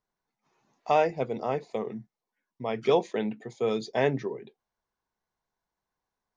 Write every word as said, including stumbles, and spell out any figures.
I have an iPhone. My girlfriend prefers Android.